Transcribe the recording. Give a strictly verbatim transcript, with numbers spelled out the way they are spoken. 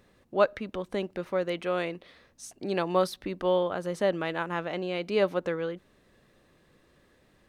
what people think before they join. You know, most people, as I said, might not have any idea of what they're really